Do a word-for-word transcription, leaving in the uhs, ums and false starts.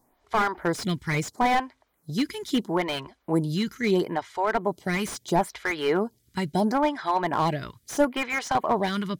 Farm Personal Price Plan? You can keep winning when you create an affordable price just for you by bundling home and auto. So give yourself a round of applause.